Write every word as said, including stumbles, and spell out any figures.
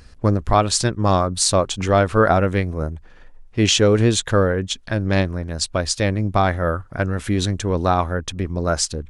When the Protestant mobs sought to drive her out of England, he showed his courage and manliness by standing by her and refusing to allow her to be molested.